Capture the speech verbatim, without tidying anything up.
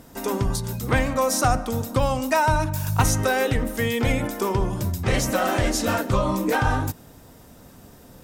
Vengo a tu conga hasta el infinito. Esta es la conga.